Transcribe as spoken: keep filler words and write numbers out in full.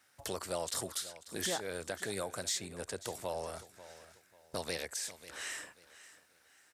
wel het goed. Dus ja. uh, daar kun je ook aan zien dat het toch wel, uh, wel werkt.